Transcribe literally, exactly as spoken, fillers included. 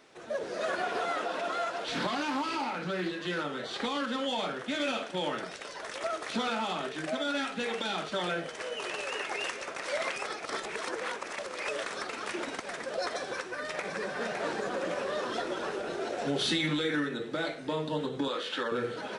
Charlie Hodge, ladies and gentlemen. Scars and Water. Give it up for him. Charlie Hodge. And come on out and take a bow, Charlie. We'll see you later in the back bunk on the bus, Charlie.